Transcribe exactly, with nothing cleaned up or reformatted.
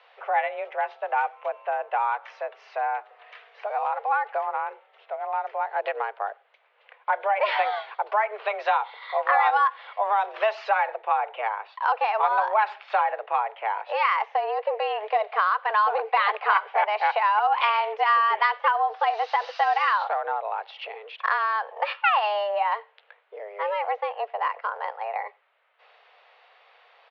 Credit you dressed it up with the dots. It's uh, still got a lot of black going on. Still got a lot of black. I did my part. I brightened things. I brightened things up over right, on well, over on this side of the podcast. Okay, well, on the west side of the podcast. Yeah, so you can be good cop and I'll be bad cop for this show, and uh, that's how we'll play this episode out. So not a lot's changed. Um, hey, you're, you're... I might resent you for that comment later.